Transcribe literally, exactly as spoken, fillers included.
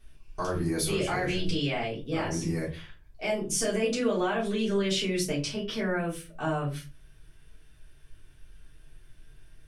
R V Association. The R V D A, yes. R V D A. And so they do a lot of legal issues. They take care of, of